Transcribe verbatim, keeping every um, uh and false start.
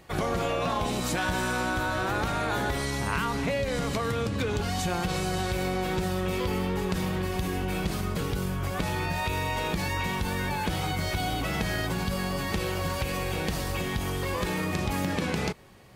For a long time, I'm here for a good time.